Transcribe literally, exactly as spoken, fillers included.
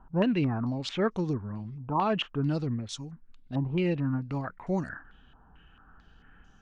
Then the animal circled the room, dodged another missile, and hid in a dark corner.